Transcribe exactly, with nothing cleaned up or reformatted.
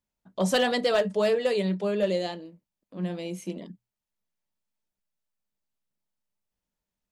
O solamente va al pueblo y en el pueblo le dan una medicina.